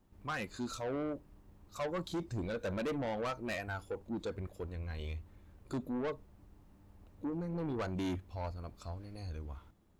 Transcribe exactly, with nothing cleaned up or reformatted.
ไม่คือเขาเขาก็คิดถึงแต่ไม่ได้มองว่าในอนาคตกูจะเป็นคนยังไงคือกูว่ากูแม่งไม่มีวันดีพอสำหรับเขาแน่ๆเลยว่ะ